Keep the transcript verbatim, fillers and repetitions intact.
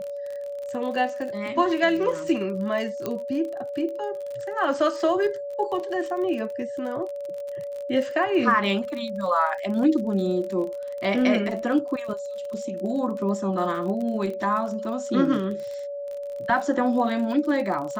São lugares que... É, Porto de Galinha, não. sim, mas o Pipa, a Pipa, sei lá, eu só soube por conta dessa amiga, porque senão ia ficar aí. Cara, é incrível lá, é muito bonito, é, uhum. é, é tranquilo, assim, tipo, seguro pra você andar na rua e tal, então, assim, uhum. dá pra você ter um rolê muito legal, sabe?